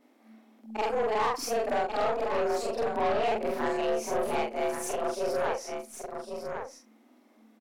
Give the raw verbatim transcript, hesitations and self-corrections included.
Έχω γράψει πρωτότυπα μουσική πολύ επιφανής συνθέτες της εποχής μας.